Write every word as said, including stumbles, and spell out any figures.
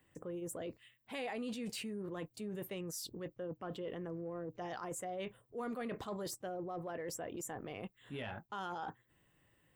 basically is like, hey, I need you to like do the things with the budget and the war that I say, or I'm going to publish the love letters that you sent me. Yeah. Uh,